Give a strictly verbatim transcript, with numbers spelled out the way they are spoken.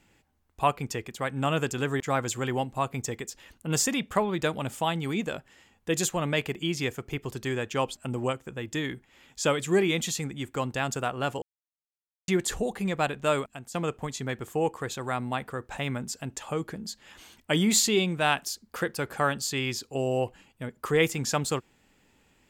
parking tickets, right? None of the delivery drivers really want parking tickets. And the city probably don't want to fine you either. They just want to make it easier for people to do their jobs and the work that they do. So it's really interesting that you've gone down to that level. You were talking about it though, and some of the points you made before, Chris, around micropayments and tokens. Are you seeing that cryptocurrencies or, you know, creating some sort of